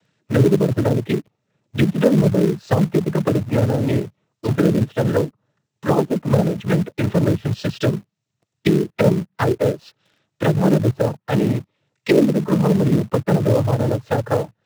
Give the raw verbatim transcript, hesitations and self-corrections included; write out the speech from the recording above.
మెరుగుపరచడానికి digital mobile సాంకేతిక పరిజ్ఞానాన్ని ఉపయోగించడంలో project management information system A M I yes ప్రధాన దశ అని కేంద్ర గృహ మరియు పట్టణ వ్యవహారాల శాఖ